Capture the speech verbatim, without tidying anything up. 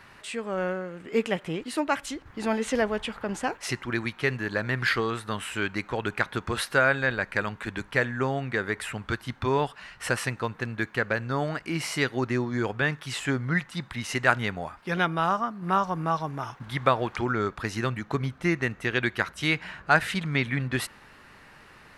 Euh, éclatés. Ils sont partis, ils ont laissé la voiture comme ça. C'est tous les week-ends la même chose dans ce décor de carte postale, la calanque de Callongue avec son petit port, sa cinquantaine de cabanons et ses rodéos urbains qui se multiplient ces derniers mois. Il y en a marre, marre, marre, marre. Guy Barotto, le président du comité d'intérêt de quartier, a filmé l'une de